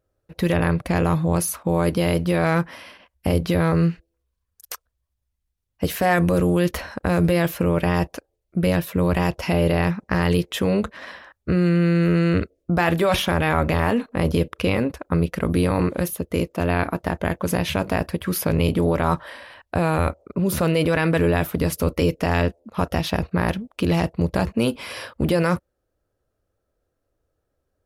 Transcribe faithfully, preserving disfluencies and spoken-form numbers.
türelem kell ahhoz, hogy egy, egy, egy felborult bélflórát, bélflórát helyre állítsunk, bár gyorsan reagál egyébként a mikrobiom összetétele a táplálkozásra, tehát hogy huszonnégy óra, huszonnégy órán belül elfogyasztott étel hatását már ki lehet mutatni, ugyanak